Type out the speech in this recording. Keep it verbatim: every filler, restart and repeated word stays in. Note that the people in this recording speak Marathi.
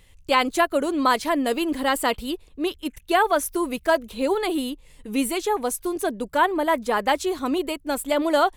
त्यांच्याकडून माझ्या नवीन घरासाठी मी इतक्या वस्तू विकत घेऊनही विजेच्या वस्तूंचं दुकान मला जादाची हमी देत नसल्यामुळं